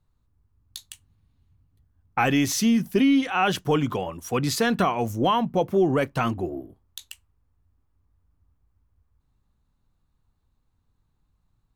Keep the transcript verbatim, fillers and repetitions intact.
I dey see three ash polygon for the center of one purple rectangle.